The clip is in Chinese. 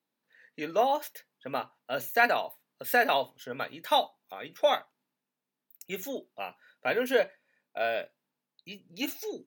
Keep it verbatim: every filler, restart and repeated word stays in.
，You lost 什么 ？A set of，a set of 是什么？一套啊，一串，一副啊，反正是呃一一副